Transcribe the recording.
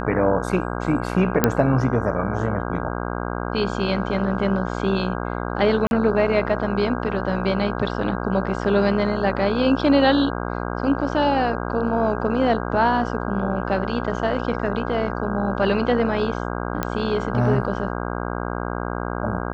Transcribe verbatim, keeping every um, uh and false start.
Pero sí, sí, sí, pero está en un sitio cerrado, no sé si me explico. Sí, sí, entiendo, entiendo. Sí, hay algunos lugares acá también, pero también hay personas como que solo venden en la calle. En general son cosas como comida al paso, como cabrita, ¿sabes qué es cabrita? Es como palomitas de maíz, así, ese tipo de Ah, cosas.